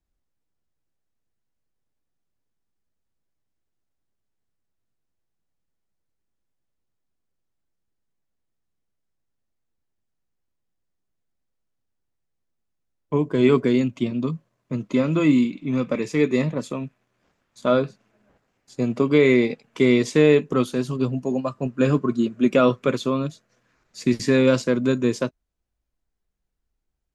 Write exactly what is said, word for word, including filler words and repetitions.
Ok, ok, entiendo, entiendo y, y me parece que tienes razón, ¿sabes? Siento que, que ese proceso que es un poco más complejo porque implica a dos personas, sí se debe hacer desde esa